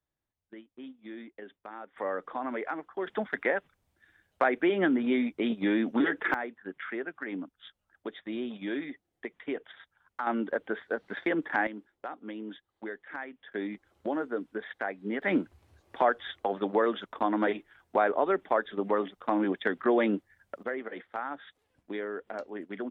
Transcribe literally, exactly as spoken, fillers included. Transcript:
the E U is bad for our economy. And of course, don't forget, by being in the E U, we're tied to the trade agreements, which the E U dictates. And at the, at the same time, that means we're tied to one of the, the stagnating parts of the world's economy, while other parts of the world's economy, which are growing very, very fast, we're, uh, we, we don't